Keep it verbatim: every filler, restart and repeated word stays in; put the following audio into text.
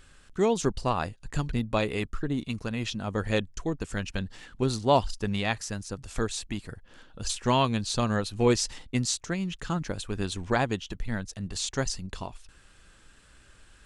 Girl's reply, accompanied by a pretty inclination of her head toward the Frenchman, was lost in the accents of the first speaker, a strong and sonorous voice in strange contrast with his ravaged appearance and distressing cough.